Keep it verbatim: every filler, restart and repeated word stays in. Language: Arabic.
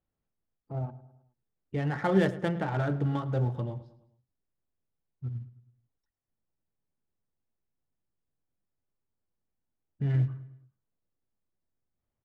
اه، يعني احاول استمتع على قد ما اقدر وخلاص. مم. مم.